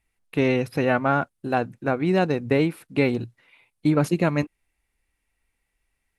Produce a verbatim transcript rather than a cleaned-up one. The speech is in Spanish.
que se llama La, la vida de Dave Gale. Y básicamente